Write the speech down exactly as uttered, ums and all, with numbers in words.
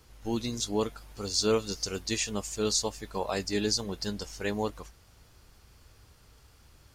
Boudin's work preserved the tradition of philosophical idealism within the framework of